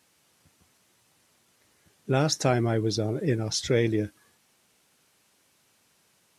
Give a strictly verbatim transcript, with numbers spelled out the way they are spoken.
Last time I was on in Australia.